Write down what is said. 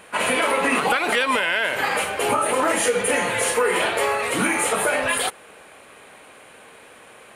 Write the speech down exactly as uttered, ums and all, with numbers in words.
Dá no game, man. Preparation team, spring. Leaks effect.